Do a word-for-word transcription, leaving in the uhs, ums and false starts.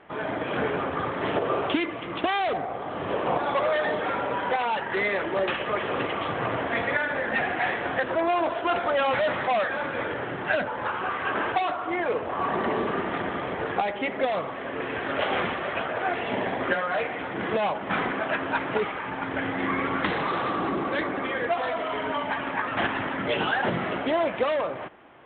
Keep ten! God damn, motherfucker. It's a little slippery on this part. Fuck you! Alright, keep going. You alright? No. Thanks for the entertainment. You ain't going.